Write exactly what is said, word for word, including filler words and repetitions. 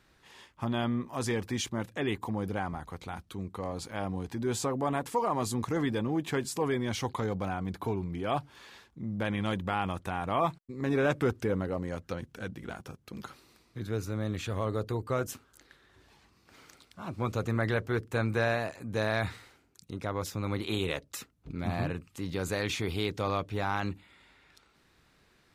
hanem azért is, mert elég komoly drámákat láttunk az elmúlt időszakban. Hát fogalmazzunk röviden úgy, hogy Szlovénia sokkal jobban áll, mint Kolumbia, Benni nagy bánatára. Mennyire lepődtél meg amiatt, amit eddig láthattunk? Üdvözlöm én is a hallgatókat. Hát mondhatni meglepődtem, de, de inkább azt mondom, hogy érett. Mert uh-huh. így az első hét alapján